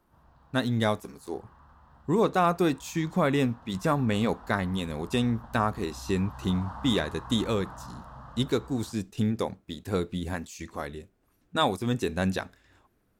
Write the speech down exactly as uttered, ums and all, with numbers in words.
那应该要怎么做？如果大家对区块链比较没有概念的，我建议大家可以先听币癌的第二集，一个故事听懂比特币和区块链。那我这边简单讲，